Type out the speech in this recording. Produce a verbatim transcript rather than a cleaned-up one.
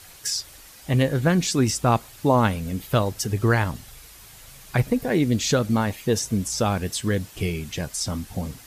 and it eventually stopped flying and fell to the ground. I think I even shoved my fist inside its rib cage at some point.